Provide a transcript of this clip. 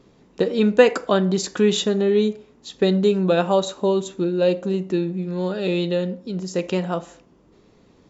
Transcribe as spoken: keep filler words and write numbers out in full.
the impact on discretionary spending by households will likely to be more evident in the second half